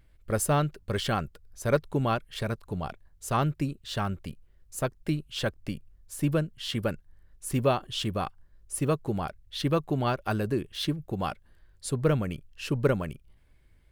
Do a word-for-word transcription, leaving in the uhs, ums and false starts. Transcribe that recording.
பிரசாந்த் பிரஷாந்த் சரத்குமார் ஷரத்குமார் சாந்தி ஷாந்தி சக்தி ஷக்தி சிவன் ஷிவன் சிவா ஷிவா சிவகுமார் ஷிவகுமார் அல்லது ஷிவ் குமார் சுப்ரமணி ஷுப்ரமணி.